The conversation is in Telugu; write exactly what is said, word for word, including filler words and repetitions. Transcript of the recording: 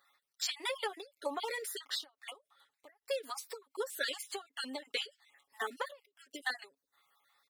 చెన్నైలోని కుమారన్ సిల్క్ షాప్ లో ప్రతి వస్తువుకు సైజ్ చార్ట్ ఉందంటే నమ్మలేకపోతున్నాను.